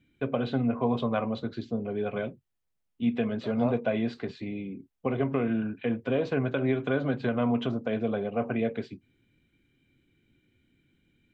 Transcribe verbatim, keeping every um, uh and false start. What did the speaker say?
te parecen en el juego son armas que existen en la vida real. Y te mencionan Ajá. detalles que sí. Por ejemplo, el, el tres, el Metal Gear tres menciona muchos detalles de la Guerra Fría que sí